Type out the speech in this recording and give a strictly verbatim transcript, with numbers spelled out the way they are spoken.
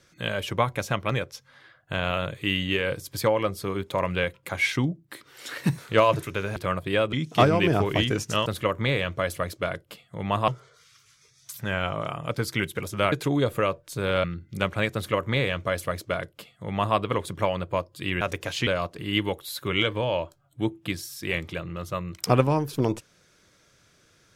eh, Chewbacca's hemplanet. Uh, I specialen så uttalar de det Kashyyyk. Jag har alltid trott att det är Return of the Jedi. Ja, jag med på faktiskt. Ja, den skulle ha varit med i Empire Strikes Back. Och man har uh, att det skulle utspela sig där. Det tror jag för att uh, den planeten skulle ha varit med i Empire Strikes Back. Och man hade väl också planer på att i att Kashyyyk, att Ewoks skulle vara Wookiees egentligen. Men sen... Ja, det var som någonting.